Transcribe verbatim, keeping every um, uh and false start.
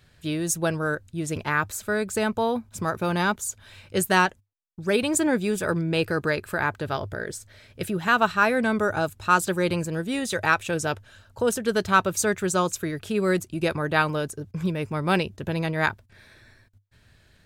reviews when we're using apps, for example, smartphone apps, is that ratings and reviews are make or break for app developers. If you have a higher number of positive ratings and reviews, your app shows up closer to the top of search results for your keywords. You get more downloads. You make more money, depending on your app.